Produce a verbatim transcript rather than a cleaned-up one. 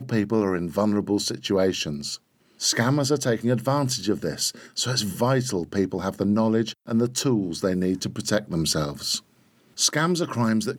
people are in vulnerable situations. Scammers are taking advantage of this, so it's vital people have the knowledge and the tools they need to protect themselves. Scams are crimes that